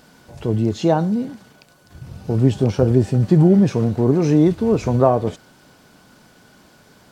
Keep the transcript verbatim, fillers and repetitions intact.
Ho fatto dieci anni, ho visto un servizio in tv, mi sono incuriosito e sono andato